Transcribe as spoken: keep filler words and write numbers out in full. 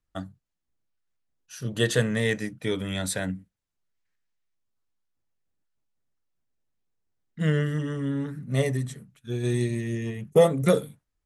Heh. Şu geçen ne yedik diyordun ya sen. Hmm, neydi? Ee, gö- gö-